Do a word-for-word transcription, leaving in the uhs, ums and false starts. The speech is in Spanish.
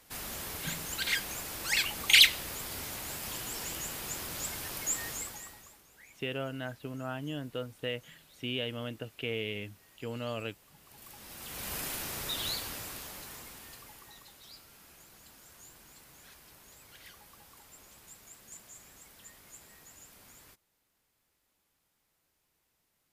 Hicieron hace unos años, entonces sí, hay momentos que, que uno rec